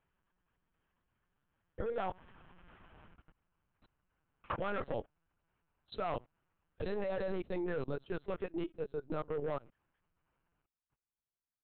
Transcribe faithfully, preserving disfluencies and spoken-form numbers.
Here we go. Wonderful. So, I didn't add anything new. Let's just look at neatness as number one.